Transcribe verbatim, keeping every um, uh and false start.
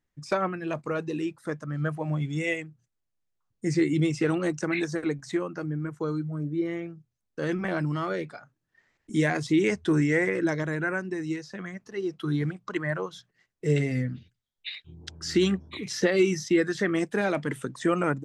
exámenes, las pruebas del I C F E también me fue muy bien. Y, y me hicieron un examen de selección, también me fue muy bien. Entonces me gané una beca. Y así estudié, la carrera eran de diez semestres y estudié mis primeros cinco, seis, siete semestres a la perfección, la verdad.